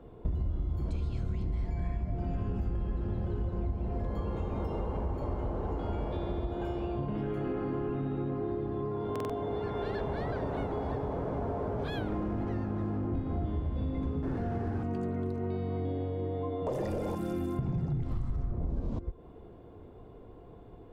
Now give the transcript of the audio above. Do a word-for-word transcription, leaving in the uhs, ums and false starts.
Do you remember?